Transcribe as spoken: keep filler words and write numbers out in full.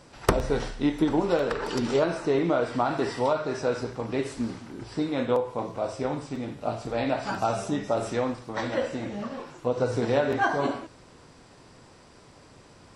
Also ich bewundere im Ernst ja immer als Mann des Wortes, also vom letzten Singen da, vom Passionssingen, also Weihnachten, heißt nicht Passions, vom Weihnachtssingen, hat er so herrlich gesagt,